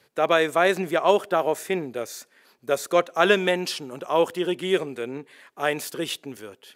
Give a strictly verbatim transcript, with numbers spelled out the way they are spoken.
Dabei weisen wir auch darauf hin, dass, dass Gott alle Menschen und auch die Regierenden einst richten wird.